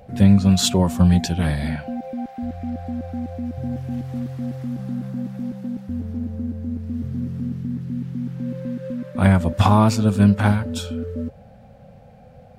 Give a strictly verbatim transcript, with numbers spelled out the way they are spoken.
Things in store for me today. I have a positive impact